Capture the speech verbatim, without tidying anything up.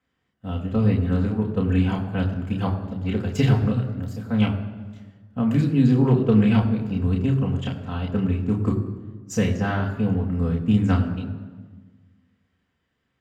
Ờ, chúng ta có thể nhìn nó dưới góc độ tâm lý học hay là thần kinh học, thậm chí là cả triết học nữa thì nó sẽ khác nhau. Ờ, ví dụ như dưới góc độ tâm lý học ấy, thì nuối tiếc là một trạng thái tâm lý tiêu cực xảy ra khi mà một người tin rằng những